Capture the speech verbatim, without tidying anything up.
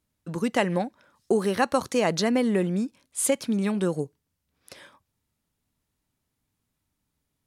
brutalement, aurait rapporté à Jamel Lolmy sept millions d'euros.